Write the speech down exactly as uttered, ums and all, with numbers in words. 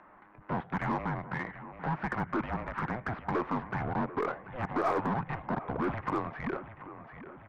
Posteriormente, fue secretario en diferentes plazas de Europa, Italia, Portugal y Francia.